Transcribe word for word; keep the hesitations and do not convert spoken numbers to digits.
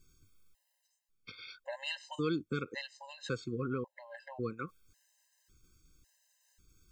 Para mí el fútbol, el fútbol, o sea, si vos lo, lo ves lo bueno,